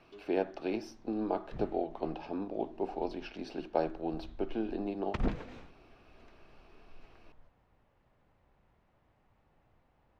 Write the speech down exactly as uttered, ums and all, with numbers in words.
Quert Dresden, Magdeburg und Hamburg, bevor sie schließlich bei Brunsbüttel in die Nord